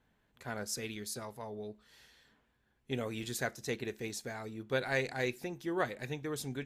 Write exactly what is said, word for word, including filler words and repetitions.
kind of say to yourself, oh, well, you know, you just have to take it at face value. But I, I think you're right. I think there were some good